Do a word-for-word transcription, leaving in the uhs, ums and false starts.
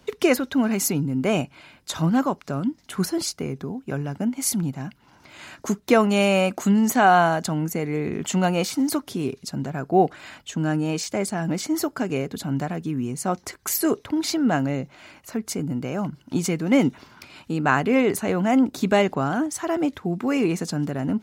쉽게 소통을 할 수 있는데 전화가 없던 조선시대에도 연락은 했습니다. 국경의 군사 정세를 중앙에 신속히 전달하고 중앙의 시대 사항을 신속하게 또 전달하기 위해서 특수 통신망을 설치했는데요. 이 제도는 이 말을 사용한 기발과 사람의 도보에 의해서 전달하는